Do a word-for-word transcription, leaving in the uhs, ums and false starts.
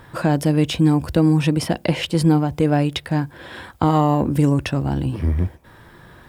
chádza väčšinou k tomu, že by sa ešte znova tie vajíčka vylučovali. Mm-hmm.